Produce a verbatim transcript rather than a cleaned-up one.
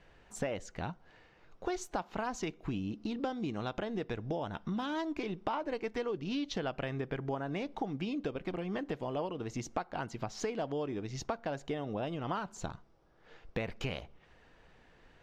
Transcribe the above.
pazzesca, questa frase qui il bambino la prende per buona, ma anche il padre che te lo dice la prende per buona, ne è convinto, perché probabilmente fa un lavoro dove si spacca, anzi fa sei lavori dove si spacca la schiena e non guadagna una mazza. Perché?